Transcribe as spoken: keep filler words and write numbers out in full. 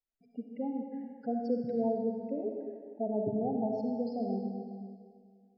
Түшкөн концептуалдыктын тарабына басым жасаган.